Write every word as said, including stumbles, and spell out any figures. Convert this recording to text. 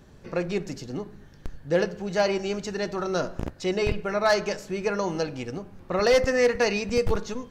പ്രകീർത്തിച്ചിരുന്നു. ദളിത് പൂജാരിയെ നിയമിച്ചതിനെ തുടർന്ന് ചെന്നൈയിൽ പിണറായിക്ക് സ്വീകരണവും നൽകിയിരുന്നു. പ്രളയത്തെ നേരിട്ട രീതിയെക്കുറിച്ചും